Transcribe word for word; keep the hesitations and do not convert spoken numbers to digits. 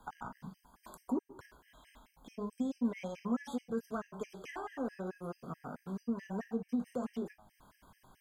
euh, couple qui me dit mais moi j'ai besoin de quelqu'un, euh, euh, un adulte âgé.